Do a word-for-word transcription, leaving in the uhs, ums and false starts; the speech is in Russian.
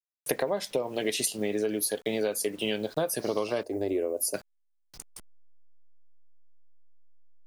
такова, что многочисленные резолюции Организации Объединенных Наций продолжают игнорироваться.